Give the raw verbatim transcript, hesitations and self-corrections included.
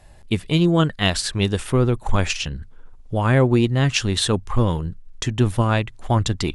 If anyone asks me the further question, why are we naturally so prone to divide quantity?